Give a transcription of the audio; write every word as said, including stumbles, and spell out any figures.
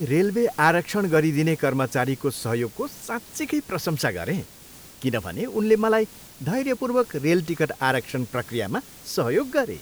Railway आरक्षण गरिदिने कर्मचारीको सहयोगको साँच्चीकै प्रशंसा गरेँ किनभने उनले मलाई धैर्यपूर्वक रेल टिकट आरक्षण प्रक्रियामा सहयोग गरे।